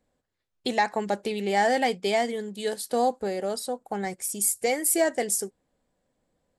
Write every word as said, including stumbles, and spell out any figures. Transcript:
y la compatibilidad de la idea de un Dios todopoderoso con la existencia del